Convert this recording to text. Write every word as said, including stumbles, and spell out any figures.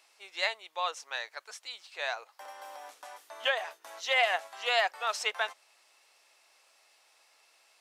Így ennyi, bazd meg, hát ezt így kell. Yeah, yeah, yeah, na szépen.